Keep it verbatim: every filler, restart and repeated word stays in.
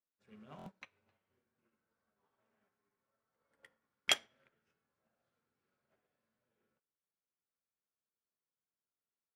three mil.